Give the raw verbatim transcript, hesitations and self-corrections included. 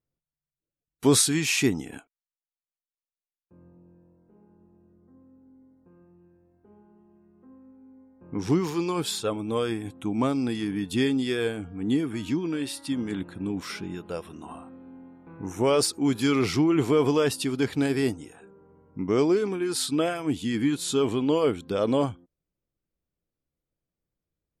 Посвящение. Вы вновь со мной, туманные видения, мне в юности мелькнувшие давно. Вас удержу ль во власти вдохновения? Былым ли снам явиться вновь дано?